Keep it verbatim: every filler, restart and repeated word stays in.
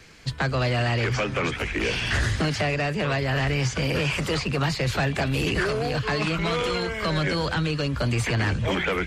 Paco Valladares. Que falta nos hacía. Muchas gracias, Valladares. Eh, tú sí que me haces falta, mi hijo mío. Alguien como tú, como tú, amigo incondicional. Tú sabes